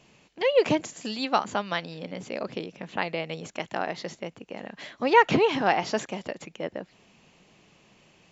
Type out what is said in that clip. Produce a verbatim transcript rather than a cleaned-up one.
then you can just leave out some money and then say okay you can fly there and then you scatter our ashes there together oh ya can we have our ashes scattered together